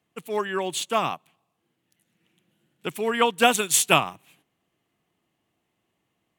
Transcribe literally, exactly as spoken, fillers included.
The four-year-old stop. The four-year-old doesn't stop.